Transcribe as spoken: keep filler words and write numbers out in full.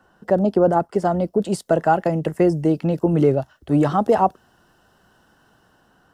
करने के बाद आपके सामने कुछ इस प्रकार का इंटरफेस देखने को मिलेगा। तो यहाँ पे आप